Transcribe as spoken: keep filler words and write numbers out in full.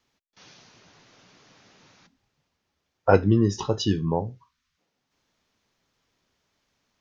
Administrativement,